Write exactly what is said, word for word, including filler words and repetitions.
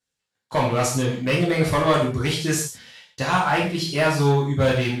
Komm, du hast eine Menge, Menge Follower, du berichtest da eigentlich eher so über den